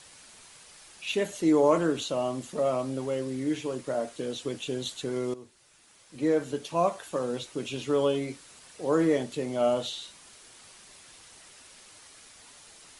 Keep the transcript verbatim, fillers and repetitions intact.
shift the order some from the way we usually practice, which is to give the talk first, which is really orienting us